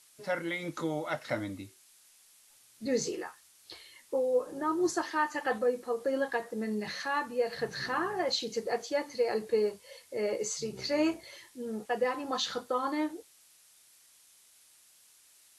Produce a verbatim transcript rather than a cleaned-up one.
ترلينك وأتخمندي دوزيلا وناموسا خاطة قد بي بلطيلقة من خابير خدخا شي تدأتياتري ألبي إسريتري قداني مش خطانة